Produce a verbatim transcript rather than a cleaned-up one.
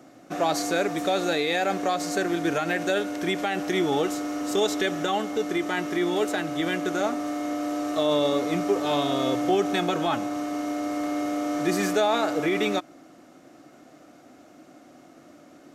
processor, because the A R M processor will be run at the three point three volts, so step down to three point three volts and given to the uh, input uh, port number one. This is the reading of